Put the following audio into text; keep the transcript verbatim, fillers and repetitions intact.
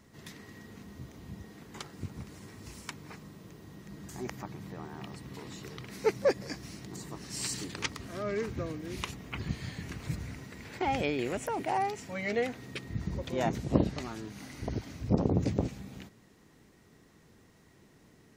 I ain't fucking filling out all this bullshit. That's fucking stupid. Oh, it is dumb, dude. Hey, what's up, guys? What, your name? Yeah, come on.